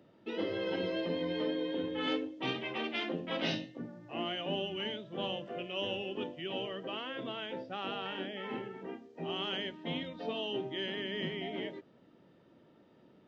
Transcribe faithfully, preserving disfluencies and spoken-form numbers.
I always love to know that you're by my side. I feel so gay.